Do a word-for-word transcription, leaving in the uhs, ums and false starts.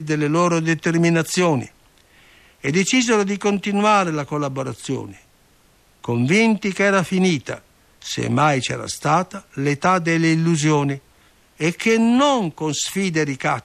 delle loro determinazioni e decisero di continuare la collaborazione, convinti che era finita, se mai c'era stata, l'età delle illusioni e che non con sfide ricette